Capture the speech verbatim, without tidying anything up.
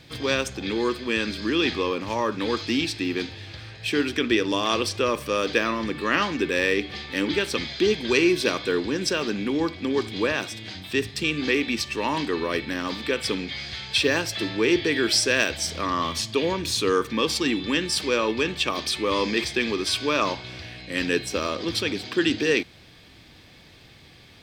West, the north winds really blowing hard, northeast even. Sure, there's going to be a lot of stuff uh, down on the ground today, and we got some big waves out there. Winds out of the north-northwest, fifteen maybe stronger right now. We've got some chest, way bigger sets, uh, storm surf, mostly wind swell, wind chop swell mixed in with a swell, and it uh, looks like it's pretty big.